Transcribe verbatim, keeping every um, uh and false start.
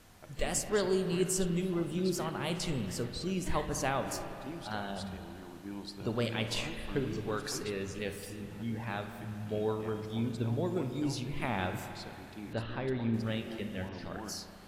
desperately need some new reviews on iTunes, so please help us out. Um, the way iTunes works is if you have more reviews, the more reviews you have, the higher you rank in their charts.